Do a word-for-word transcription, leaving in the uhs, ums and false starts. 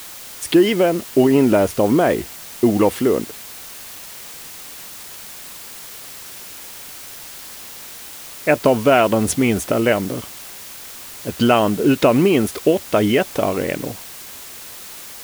Skriven och inläst av mig, Olof Lund. Ett av världens minsta länder. Ett land utan minst åtta jättearenor.